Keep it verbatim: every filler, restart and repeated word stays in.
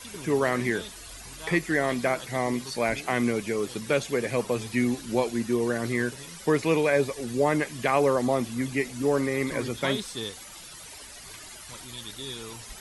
to around here. Patreon.com slash I'm No Joe is the best way to help us do what we do around here. For as little as one dollar a month, you get your name so as a thank you. What you need to do